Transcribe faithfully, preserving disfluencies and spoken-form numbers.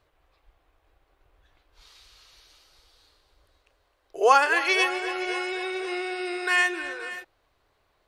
وإن